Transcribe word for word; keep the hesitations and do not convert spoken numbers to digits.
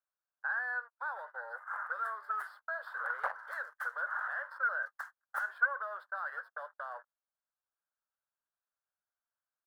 and powerful for those especially intimate. Excellent. I'm sure those targets felt the